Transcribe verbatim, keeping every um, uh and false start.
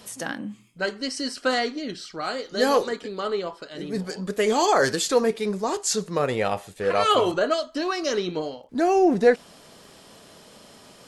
it's done. Like, this is fair use, right? They're no, not making money off it anymore. But, but they are. They're still making lots of money off of it. No, of... they're not doing anymore. No, they're...